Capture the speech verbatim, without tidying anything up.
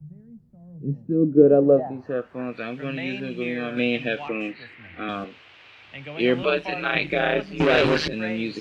It's still good. I love these headphones. I'm going to use them with my main headphones. Um, earbuds at night, guys. You guys listen to music.